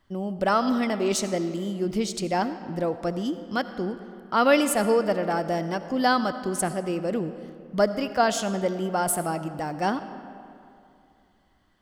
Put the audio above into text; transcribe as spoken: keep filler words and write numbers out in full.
ಬ್ರಾಹ್ಮಣ ವೇಷದಲ್ಲಿ ಯುಧಿಷ್ಠಿರ, ದ್ರೌಪದಿ ಮತ್ತು ಅವಳಿ ಸಹೋದರರಾದ ನಕುಲ ಮತ್ತು ಸಹದೇವರು ಬದ್ರಿಕಾಶ್ರಮದಲ್ಲಿ ವಾಸವಾಗಿದ್ದಾಗ